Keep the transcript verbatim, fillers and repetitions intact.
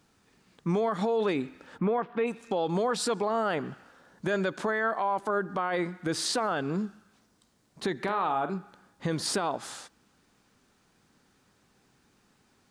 more holy, more faithful, more sublime than the prayer offered by the Son to God himself.